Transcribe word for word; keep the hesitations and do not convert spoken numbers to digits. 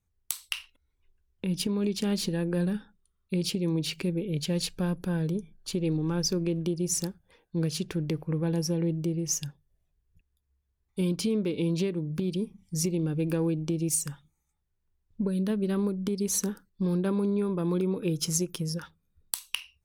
Ekimuli kya kiragala ekiri mu kikebe ekya kipaapaali kiri mu maaso g'eddirisa nga kitudde ku lubalaza lw'eddirisa. Entimbe enjeru bbiri ziri mabega w'eddirisa. Bwe ndabira mu ddirisa, munda mu nnyumba mulimu ekizikiza.